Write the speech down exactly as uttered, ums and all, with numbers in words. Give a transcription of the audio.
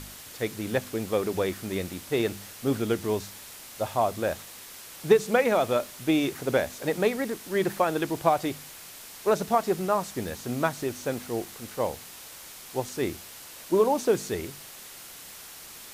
take the left-wing vote away from the N D P and move the Liberals the hard left. This may, however, be for the best, and it may re redefine the Liberal Party, well, as a party of nastiness and massive central control. We'll see. We will also see